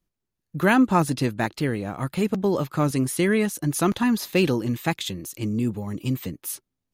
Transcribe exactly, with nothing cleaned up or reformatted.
Gram-positive bacteria are capable of causing serious and sometimes fatal infections in newborn infants.